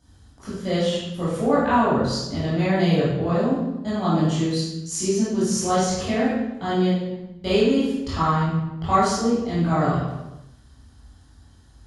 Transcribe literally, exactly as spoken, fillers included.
the fish for four hours in a marinade of oil and lemon juice, seasoned with sliced carrot, onion, bay leaf, thyme, parsley, and garlic.